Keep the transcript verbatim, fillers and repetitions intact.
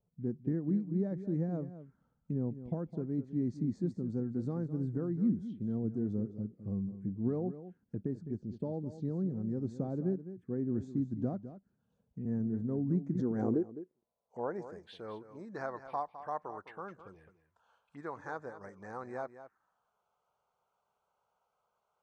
That there, we, we actually have, you know, parts of H V A C systems that are designed for this very use. You know, there's a, a, um, a grill that basically gets installed in the ceiling, and on the other side of it, it's ready to receive the duct, and there's no leakage around it or anything. So you need to have a pop, proper return put in. You don't have that right now, and you have